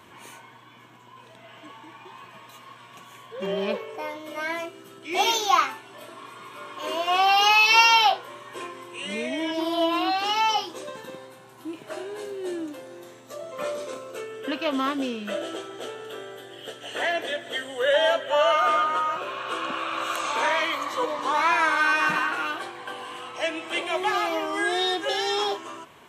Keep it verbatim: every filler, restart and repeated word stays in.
Nih. Iya. Look at mommy. And if you ever change your mind and think about